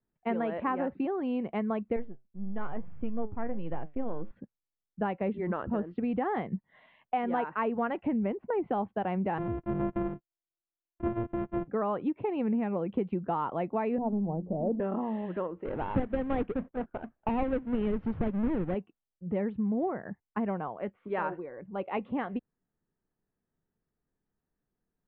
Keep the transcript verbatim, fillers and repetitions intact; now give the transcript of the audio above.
and like it, have yeah. a feeling, and like there's not a single part of me that feels like I You're not supposed done. to be done. And yeah. like I want to convince myself that I'm done. Girl, you can't even handle the kids you got. Like, why are you having more kids? No, don't say that. But then like all of me is just like, no, like there's more. I don't know. It's yeah. so weird. Like I can't be